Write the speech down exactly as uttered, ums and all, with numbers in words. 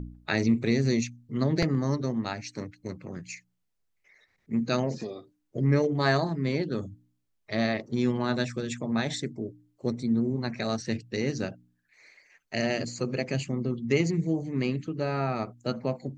as empresas não demandam mais tanto quanto antes. Então, Sim. o meu maior medo é, e uma das coisas que eu mais, tipo, continuo naquela certeza é sobre a questão do desenvolvimento da, da tua